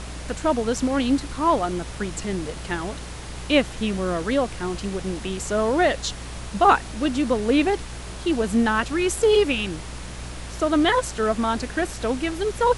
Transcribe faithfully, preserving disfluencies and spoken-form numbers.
the trouble this morning to call on the pretended Count. If he were a real Count, he wouldn't be so rich. But, would you believe it? He was not receiving. So the master of Monte Cristo gives himself